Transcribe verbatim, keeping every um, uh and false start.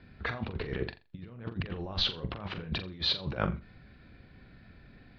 complicated. You don't ever get a loss or a profit until you sell them.